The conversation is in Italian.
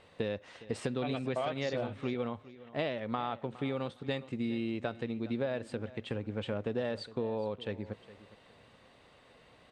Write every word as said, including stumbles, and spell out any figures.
essendo lingue straniere confluivano, eh, ma confluivano studenti di tante lingue diverse, perché c'era chi faceva tedesco, c'è chi faceva